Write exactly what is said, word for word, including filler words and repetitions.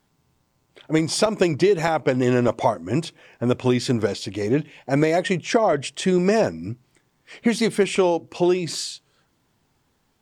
I mean, something did happen in an apartment, and the police investigated, and they actually charged two men. Here's the official police